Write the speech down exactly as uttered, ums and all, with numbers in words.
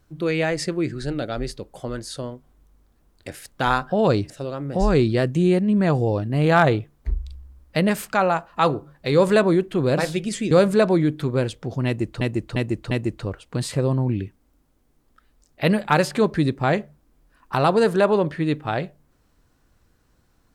το έι άι σε βοηθούσε να κάνεις το comment song εφτά, όχι, θα το κάνεις. Όχι, γιατί δεν είμαι εγώ, είναι έι άι. Είναι εύκολα. Άκου, εγώ βλέπω YouTubers, εγώ βλέπω YouTubers που έχουν editor, editor, editor, editors, που είναι σχεδόν όλοι. Αρέσει και ο PewDiePie, αλλά όποτε βλέπω τον PewDiePie,